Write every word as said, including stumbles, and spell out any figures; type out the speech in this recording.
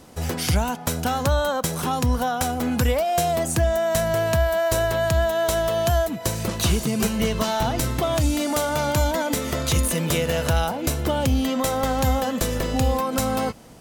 Жатталып қалған біреусім, кетемін деп айтпаймын, кетсем кері қайтпаймын.